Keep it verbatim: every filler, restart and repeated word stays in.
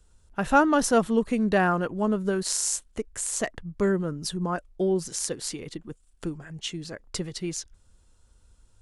I found myself looking down at one of those thick-set Burmans whom I always associated with Fu Manchu's activities.